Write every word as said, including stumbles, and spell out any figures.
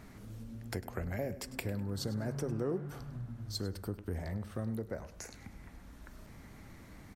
The grenade came with a metal loop, so it could be hung from the belt.